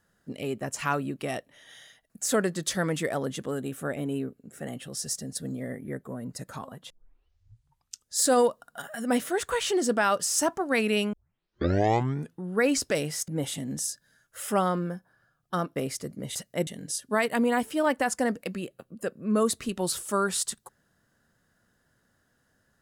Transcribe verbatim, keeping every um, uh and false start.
aid. That's how you get sort of determines your eligibility for any financial assistance when you're you're going to college. So uh, my first question is about separating race-based admissions from um, based admissions, right? I mean, I feel like that's going to be the most people's first